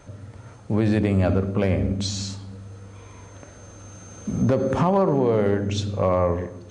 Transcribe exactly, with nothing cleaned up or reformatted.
visiting other planes. The power words are